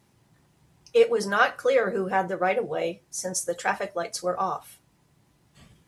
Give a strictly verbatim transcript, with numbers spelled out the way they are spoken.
It was not clear who had the right-of-way since the traffic lights were off.